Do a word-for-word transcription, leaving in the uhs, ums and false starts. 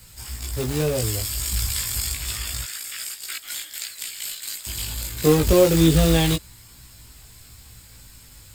ਵਧੀਆ ਗੱਲ ਆ। ਹੋਰ ਤੋਂ ਐਡਮਿਸ਼ਨ ਲੈਣੀ